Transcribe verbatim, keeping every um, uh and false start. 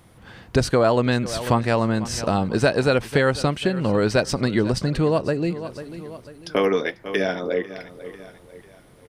Disco elements, Disco funk elements. elements. Um, is that is that a fair assumption, or is that something that you're listening to a lot lately? Totally. Yeah. Like.